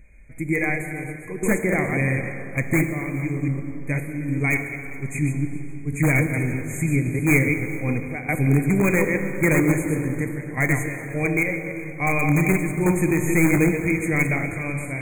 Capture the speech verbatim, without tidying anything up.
to get access. Go check it out, man. I think um, you would definitely like what you what you actually see and hear on the platform. And if you want to get a list of the different artists on there, um, you can just go to this same link, patreon dot com slash